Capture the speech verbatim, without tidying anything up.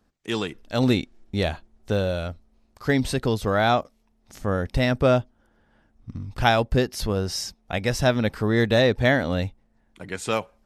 Elite. Elite, yeah. The creamsicles were out for Tampa. Kyle Pitts was, I guess, having a career day, apparently. I guess so.